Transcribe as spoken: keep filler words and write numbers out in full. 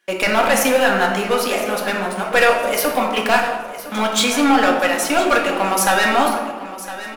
que no recibe donativos y ahí nos vemos, ¿no? Pero eso complica muchísimo la operación porque como sabemos